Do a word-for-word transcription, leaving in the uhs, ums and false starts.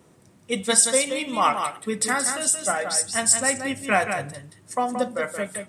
It was faintly marked with transverse stripes and slightly flattened from the perfect